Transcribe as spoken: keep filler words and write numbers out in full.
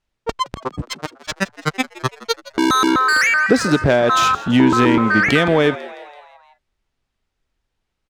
This is a patch using the gamma wave